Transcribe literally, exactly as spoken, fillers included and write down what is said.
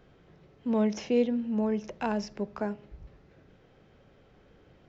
мультфильм мульт азбука